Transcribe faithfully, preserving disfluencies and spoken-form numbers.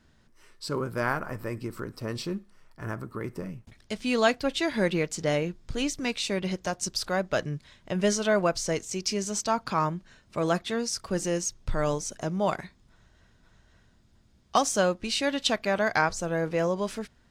So with that, I thank you for attention and have a great day. If you liked what you heard here today, please make sure to hit that subscribe button and visit our website c t s s dot com for lectures, quizzes, pearls, and more. Also, be sure to check out our apps that are available for